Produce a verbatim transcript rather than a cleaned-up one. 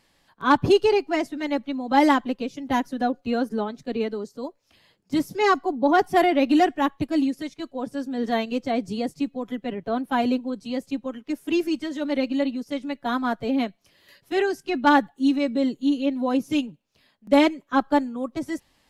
आप ही के रिक्वेस्ट पे मैंने अपनी mobile application tax without tears launch करी है दोस्तों, जिसमें आपको बहुत सारे रेगुलर प्रैक्टिकल यूसेज के कोर्सेज मिल जाएंगे, चाहे जीएसटी पोर्टल पे रिटर्न फाइलिंग हो, जीएसटी पोर्टल के फ्री फीचर्स जो हमें रेगुलर यूसेज में काम आते हैं, फिर उसके बाद ई वे बिल, ई इनवॉइसिंग, देन आपका नोटिस,